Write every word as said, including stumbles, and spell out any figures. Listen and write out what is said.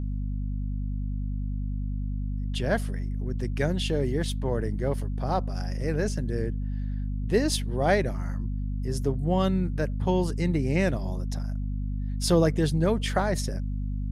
Jeffrey, with the gun show you're sporting, go for Popeye. Hey, listen, dude. This right arm is the one that pulls Indiana all the time. So, like, there's no tricep.